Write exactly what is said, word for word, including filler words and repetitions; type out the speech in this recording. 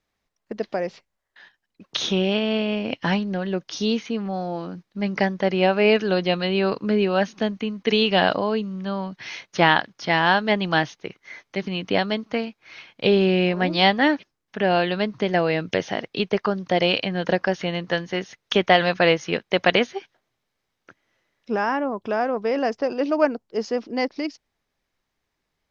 ¿Qué te parece? ¿Qué? Ay, no, loquísimo. Me encantaría verlo. Ya me dio, me dio bastante intriga. Ay, no. Ya, ya me animaste. Definitivamente, eh, ¿Mm? mañana probablemente la voy a empezar y te contaré en otra ocasión entonces qué tal me pareció. ¿Te parece? Claro, claro, vela, este es lo bueno, ese Netflix